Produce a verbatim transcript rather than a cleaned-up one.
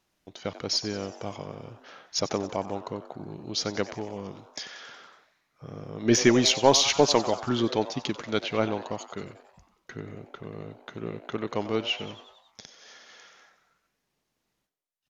te faire passer euh, par, euh, certainement par Bangkok ou, ou Singapour. Euh, euh, mais c'est oui, je pense, je pense que c'est encore plus authentique et plus naturel encore que, que, que, que, le, que le Cambodge.